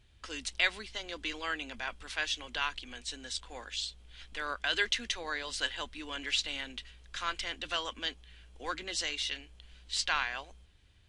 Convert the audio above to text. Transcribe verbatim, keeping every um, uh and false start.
includes everything you'll be learning about professional documents in this course. There are other tutorials that help you understand content development, organization, style,